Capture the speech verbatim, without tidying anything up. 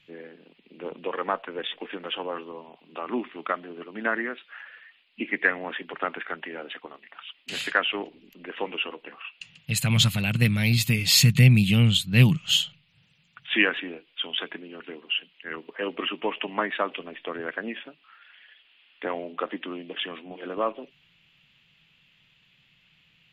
eh, do, do remate da execución das obras do, da luz, do cambio de luminarias, e que ten unhas importantes cantidades económicas, neste caso de fondos europeos. Estamos a falar de máis de sete millóns de euros. Sí, así é, son sete millóns de euros. Sí. É, o, é o presuposto máis alto na historia da Cañiza, ten un capítulo de inversións moi elevado,